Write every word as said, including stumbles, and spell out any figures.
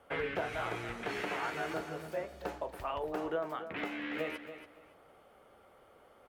Danach an einem Effekt, ob Frau oder Mann.